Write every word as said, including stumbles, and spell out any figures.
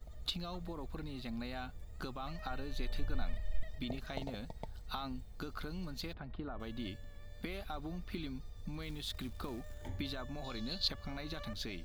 थिङाव बर'फोरनि जेंनाया गोबां आरो जेथो गोनां। बिनिखायनो आं गोख्रों मोनसे थांखि लाबायदि बे आबुं फिल्म मेनुस्क्रिप्टखौ बिजाब महरैनो सेबखांनाय जाथोंसै।